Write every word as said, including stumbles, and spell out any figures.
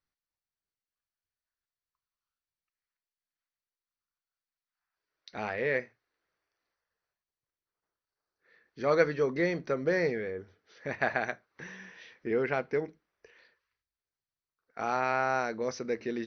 Ah, é? Joga videogame também, velho? Eu já tenho. Ah, gosta daquele